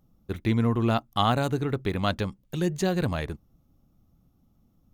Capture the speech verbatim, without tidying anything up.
എതിർ ടീമിനോടുള്ള ആരാധകരുടെ പെരുമാറ്റം ലജ്ജാകരമായിരുന്നു.